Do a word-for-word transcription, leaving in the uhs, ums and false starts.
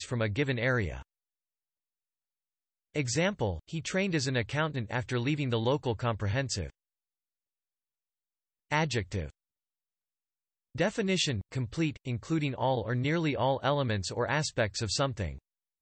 from a given area. Example, he trained as an accountant after leaving the local comprehensive. Adjective. Definition: complete, including all or nearly all elements or aspects of something.